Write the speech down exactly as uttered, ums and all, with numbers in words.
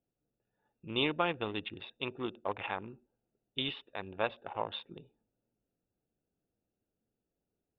Nearby villages include Ogham, East and West Horsley.